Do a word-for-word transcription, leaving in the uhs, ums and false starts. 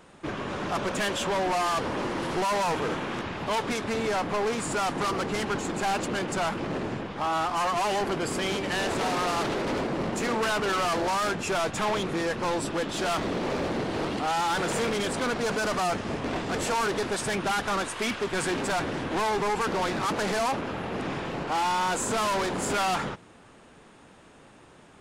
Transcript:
a potential uh, blowover. O P P uh, police uh, from the Cambridge detachment uh, uh, are all over the scene, as are uh, two rather uh, large uh, towing vehicles, which uh, uh, I'm assuming it's going to be a bit of a, a chore to get this thing back on its feet, because it uh, rolled over going up a hill. Uh, so it's uh,